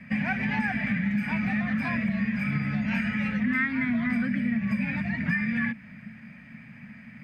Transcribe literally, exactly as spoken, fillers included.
नाही नाही बघ